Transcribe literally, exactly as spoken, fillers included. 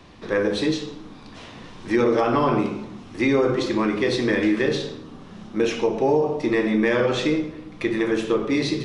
εκπαίδευσης διοργανώνει δύο επιστημονικές ημερίδες με σκοπό την ενημέρωση και την ευαισθητοποίηση